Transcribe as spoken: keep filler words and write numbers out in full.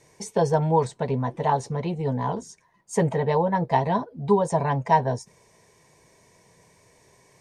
A la resta de murs perimetrals meridionals s'entreveuen encara dues arrencades.